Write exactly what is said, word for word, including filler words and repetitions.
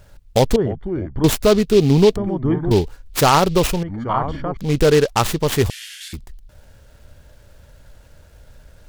অতএব প্রস্তাবিত ন্যূনতম দৈর্ঘ্য চার দশমিক আট সাত মিটারের আশেপাশে